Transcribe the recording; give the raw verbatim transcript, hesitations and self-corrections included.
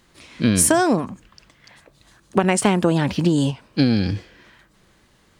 ซึ่งวันไนท์สแตนด์ตัวอย่างที่ดี